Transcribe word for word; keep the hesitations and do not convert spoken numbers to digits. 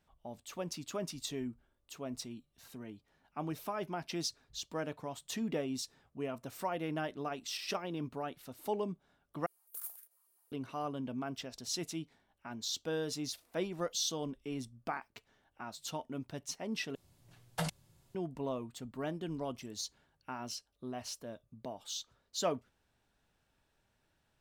of twenty twenty-two twenty-three. And with five matches spread across two days, we have the Friday night lights shining bright for Fulham, Haaland and Manchester City, and Spurs' favourite son is back as Tottenham potentially final blow to Brendan Rodgers as Leicester boss. So,